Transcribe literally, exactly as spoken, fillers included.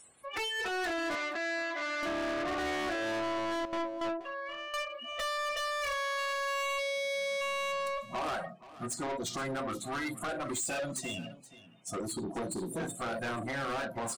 Let's go with the string number three, fret number seventeen. So this will equate to the fifth fret down here, right? Plus